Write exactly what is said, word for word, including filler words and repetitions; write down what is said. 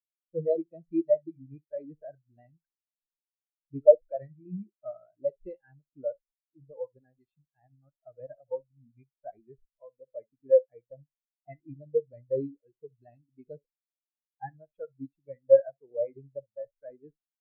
So here you can see that the unit prices are blank because currently, uh, let's say I am a clerk in the organization, I am not aware about the unit prices of the particular item, and even the vendor is also blank because I'm not sure which vendor are providing the best prices.